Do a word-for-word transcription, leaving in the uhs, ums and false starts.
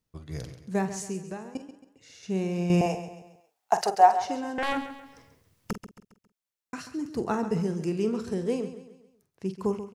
והסיבה היא שהתודעה שלנו היא כך נטועה בהרגלים אחרים, והיא כל